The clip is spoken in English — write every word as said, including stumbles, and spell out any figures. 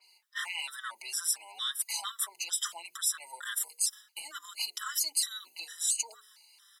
And our business and our life come from just twenty percent of our efforts. And he dives into the story